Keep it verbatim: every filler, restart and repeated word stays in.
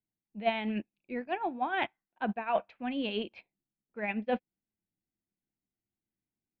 then you're going to want about twenty-eight grams of